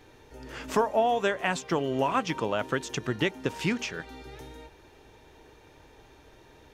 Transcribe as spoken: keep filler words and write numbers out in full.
For all their astrological efforts to predict the future,